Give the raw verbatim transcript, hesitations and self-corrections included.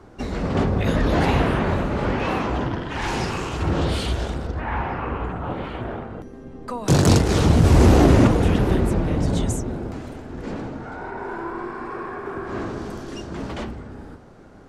Go ahead. I'll try to find some bandages.